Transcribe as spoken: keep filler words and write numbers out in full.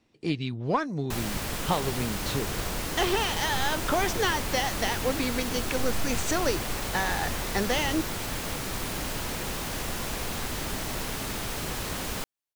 eighty-one movie, Halloween two. Uh, of course not. That, that would be ridiculously silly. Uh, and then...